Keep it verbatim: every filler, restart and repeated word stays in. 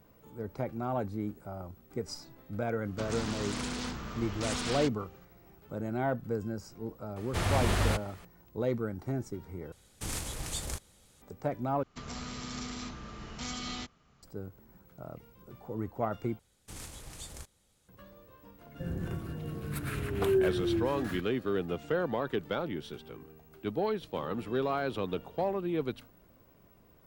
their technology uh, gets better and better, and they need less labor. But in our business, uh, we're quite uh, labor intensive here. The technology to uh, require people. As a strong believer in the fair market value system, Du Bois Farms relies on the quality of its